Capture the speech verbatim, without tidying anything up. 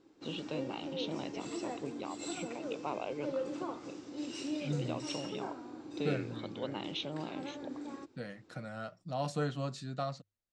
就是对男生来讲比较不一样的，就是感觉爸爸的认可可能会是比较重要的，对于很多男生来说。对，可能，然后所以说，其实当时